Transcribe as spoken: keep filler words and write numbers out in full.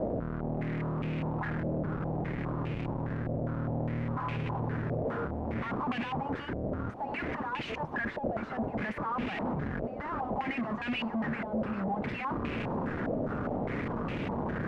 आपको बता दें कि संयुक्त राष्ट्र सुरक्षा परिषद के प्रस्ताव पर तेरह मुल्कों ने गजा में युद्ध विराम के लिए वोट किया।